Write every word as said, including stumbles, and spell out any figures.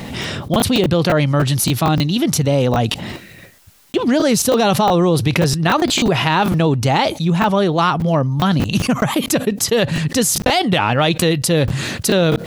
once we had built our emergency fund, and even today, like, you really still got to follow the rules, because now that you have no debt, you have a lot more money, right, to to, to spend on, right, to to to